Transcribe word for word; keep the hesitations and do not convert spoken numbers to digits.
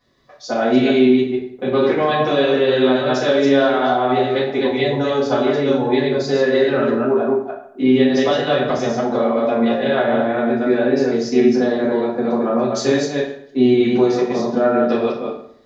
O sea, ahí en cualquier momento de, de la clase había, había gente comiendo, saliendo, moviéndose, era una locura. Y en España también pasa mucho también, ¿eh? Hay grandes ciudades que siempre hay algo que hacer por la noche y puedes encontrar todo.